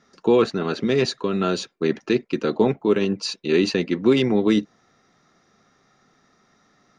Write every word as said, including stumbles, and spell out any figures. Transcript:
Koosnevas meeskonnas võib tekkida konkurents ja isegi võimuvõitlus.